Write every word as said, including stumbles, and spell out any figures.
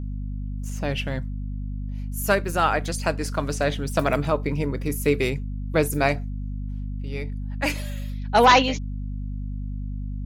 So true. So bizarre. I just had this conversation with someone. I'm helping him with his C V resume for you. Oh, I used